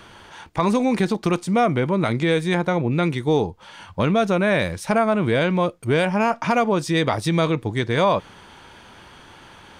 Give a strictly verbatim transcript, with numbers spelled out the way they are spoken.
방송은 계속 들었지만 매번 남겨야지 하다가 못 남기고 얼마 전에 사랑하는 외할머, 외할할아버지의 마지막을 보게 되어